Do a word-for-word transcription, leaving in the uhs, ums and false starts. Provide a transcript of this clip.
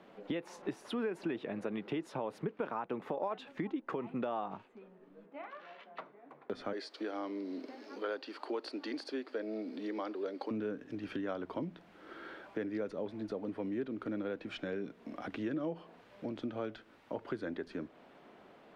Jetzt ist zusätzlich ein Sanitätshaus mit Beratung vor Ort für die Kunden da. Das heißt, wir haben einen relativ kurzen Dienstweg, wenn jemand oder ein Kunde in die Filiale kommt. Werden wir als Außendienst auch informiert und können dann relativ schnell agieren auch und sind halt auch präsent jetzt hier.